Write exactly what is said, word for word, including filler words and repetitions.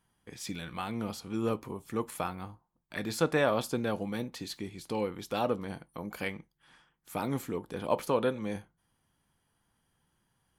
signalement og så videre på flugtfanger. Er det så der også den der romantiske historie, vi starter med omkring fangeflugt? Altså opstår den med